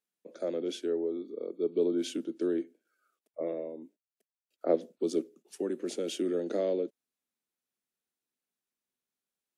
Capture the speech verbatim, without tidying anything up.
kind of this year was uh, the ability to shoot the three. Um, I was a forty percent shooter in college.